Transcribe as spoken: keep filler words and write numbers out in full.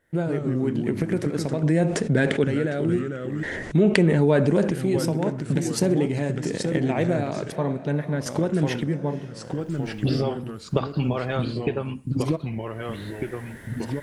لا لا وفكره الاصابات ديت بقت قليله بقت قوي. قليله قوي. ممكن هو دلوقتي في هو دلوقتي اصابات بس في بسبب اصابات الاجهاد، بس بسبب اللعيبه الاجهاد، اتفرمت لان احنا اللعيبه سكوادنا مش كبير اتفرمت برضه. سكوادنا مش كبير بالظبط، برضه، ضغط سكوادنا مش مباريات كبير بالظبط. كده. ضغط بالظبط مباريات كده. بالظبط.